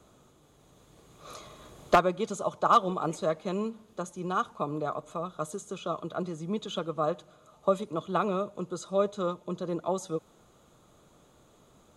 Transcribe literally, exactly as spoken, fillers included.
Dabei geht es auch darum anzuerkennen, dass die Nachkommen der Opfer rassistischer und antisemitischer Gewalt häufig noch lange und bis heute unter den Auswirkungen